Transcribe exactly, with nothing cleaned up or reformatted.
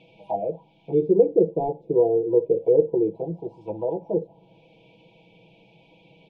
Okay? And if you link this back to our look at air pollutants, this is a nitrous